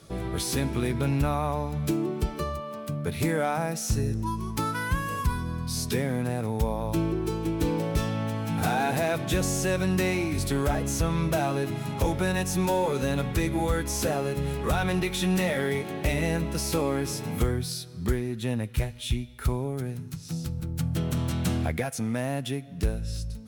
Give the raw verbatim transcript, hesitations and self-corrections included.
or simply banal. But here I sit, staring at a wall. I have just seven days to write some ballad, hoping it's more than a big word salad. Rhyming dictionary and thesaurus, verse, bridge, and a catchy chorus. I got some magic dust